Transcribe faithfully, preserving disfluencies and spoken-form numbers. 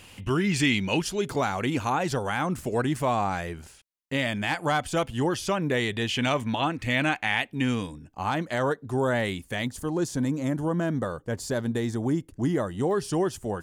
Breezy, mostly cloudy, highs around forty-five. And that wraps up your Sunday edition of Montana at Noon. I'm Eric Gray. Thanks for listening, and remember that seven days a week, we are your source for